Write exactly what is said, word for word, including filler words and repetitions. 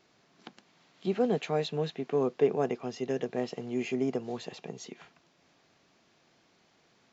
given A choice most people will pick what they consider the best and usually the most expensive